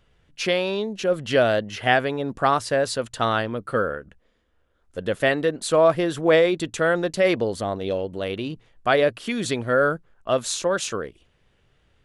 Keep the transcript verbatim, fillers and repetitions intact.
Change of judge having in process of time occurred. The defendant saw his way to turn the tables on the old lady by accusing her of sorcery.